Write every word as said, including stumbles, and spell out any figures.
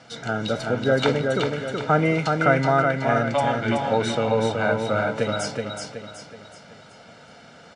And that's what we are getting to. Honey, kaiman, and we also have uh, dates.